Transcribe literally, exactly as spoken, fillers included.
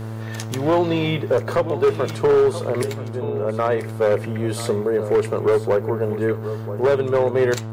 You will need a couple different tools. I mean, even a knife uh, if you use some reinforcement rope like we're going to do. eleven millimeter.